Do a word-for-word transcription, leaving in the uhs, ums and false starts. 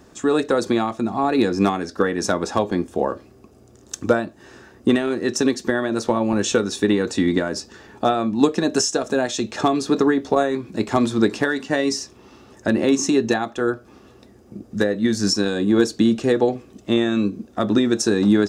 which really throws me off, and the audio is not as great as I was hoping for. But you know, it's an experiment. That's why I want to show this video to you guys. Um, looking at the stuff that actually comes with the Replay, it comes with a carry case, an A C adapter that uses a U S B cable, and I believe it's a U